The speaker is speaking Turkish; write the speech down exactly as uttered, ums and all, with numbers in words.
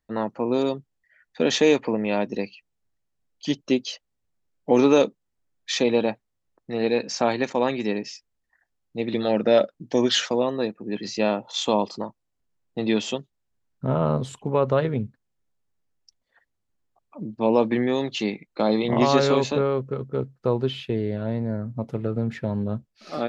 Ne yapalım? Sonra şey yapalım ya direkt. Gittik. Orada da şeylere, nelere, sahile falan gideriz. Ne bileyim orada dalış falan da yapabiliriz ya su altına. Ne diyorsun? Ha, scuba diving. Vallahi bilmiyorum ki. Galiba İngilizce Aa, yok sorsan yok yok yok, dalış şeyi aynen hatırladım şu anda.